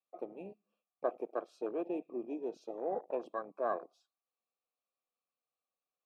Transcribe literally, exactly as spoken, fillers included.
camí perquè persevere i prodigue saó els bancals.